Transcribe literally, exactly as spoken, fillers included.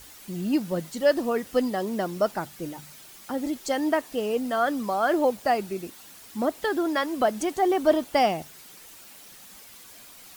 ಈ ವಜ್ರದ ಹೊಳಪನ್ ನಂಗ್ ನಂಬಕ್ ಆಗ್ತಿಲ್ಲ. ಅದ್ರ ಚಂದಕ್ಕೆ ನಾನ್ ಮಾರ್ ಹೋಗ್ತಾ ಇದ್ದೀನಿ, ಮತ್ತದು ನನ್ ಬಜೆಟ್ ಅಲ್ಲೇ ಬರುತ್ತೆ.